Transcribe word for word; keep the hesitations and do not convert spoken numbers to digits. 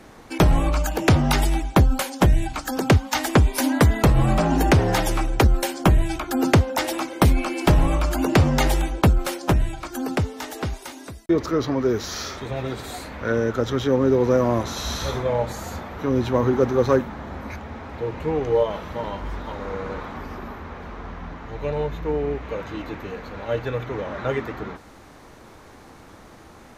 お疲れ様です。お疲れ様です。えー、勝ち越しおめでとうございます。ありがとうございます。今日の一番振り返ってください。と今日はまああの他の人から聞いてて、その相手の人が投げてくる